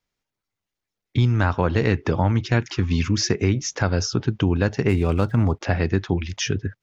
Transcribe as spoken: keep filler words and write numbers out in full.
این مقاله ادعا می‌کرد که ویروس ایدز توسط دولت ایالات متحده تولید شده